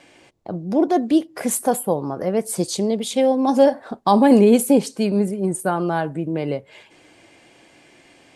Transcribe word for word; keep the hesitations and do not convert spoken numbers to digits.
Burada bir kıstas olmalı. Evet, seçimli bir şey olmalı ama neyi seçtiğimizi insanlar bilmeli.